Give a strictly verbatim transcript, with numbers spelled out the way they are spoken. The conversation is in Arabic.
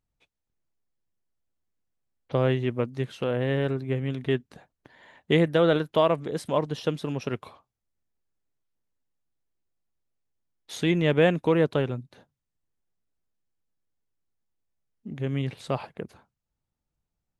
طيب اديك سؤال جميل جدا. ايه الدولة التي تعرف باسم ارض الشمس المشرقة؟ الصين، يابان، كوريا، تايلاند. جميل، صح كده.